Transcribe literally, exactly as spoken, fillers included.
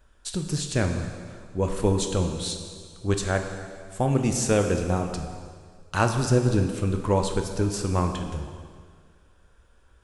Of this chamber were four stones, which had formerly served as an altar, as was evident from the cross which still surmounted them.